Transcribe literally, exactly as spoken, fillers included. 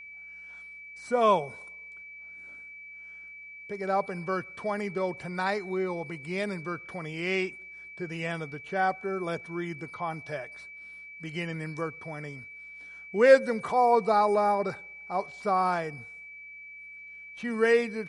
So, pick it up in verse twenty, though tonight we will begin in verse twenty-eight to the end of the chapter. Let's read the context, beginning in verse twenty. Wisdom calls out loud outside. She raises